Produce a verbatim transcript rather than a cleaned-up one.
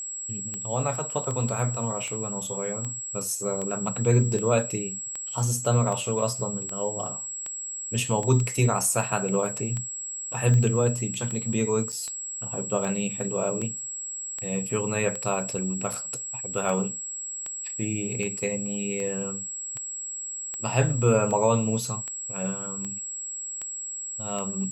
م- هو انا خدت فتره كنت احب تامر عاشور وانا صغير، بس آه، لما كبرت دلوقتي حاسس تامر عاشور اصلا اللي هو مش موجود كتير على الساحه دلوقتي. بحب دلوقتي بشكل كبير ويجز، بحب اغانيه حلوه قوي. آه، في اغنيه بتاعه البخت بحبها قوي. في ايه تاني؟ آه، بحب مروان موسى. آم، آم،